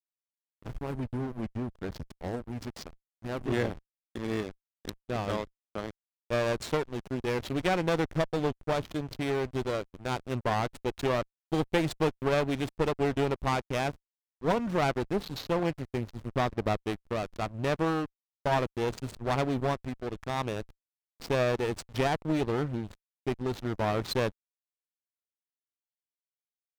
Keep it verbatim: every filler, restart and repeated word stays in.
That's why we do what we do, Chris. It's always exciting. Never yeah, it is. It's no, uh, that's certainly true there. So we got another couple of questions here to the, not inbox, but to our little Facebook thread. We just put up, we were doing a podcast. One driver, this is so interesting since we're talking about big trucks. I've never thought of this. This is why we want people to comment. Said, it's Jack Wheeler, who's a big listener of ours, said,